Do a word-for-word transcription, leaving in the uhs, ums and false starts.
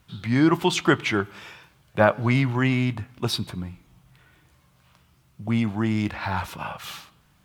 Beautiful scripture that we read, listen to me, we read half of.